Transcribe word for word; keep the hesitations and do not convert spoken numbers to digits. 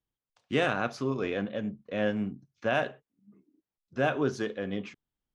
Yeah, absolutely. And and and that that was an interesting